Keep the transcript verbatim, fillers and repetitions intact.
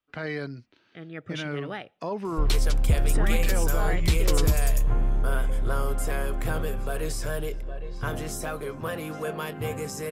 paying and you're pushing you know, it away over retail value. Uh, long time coming, but it's hunted. I'm just talking money with my niggas in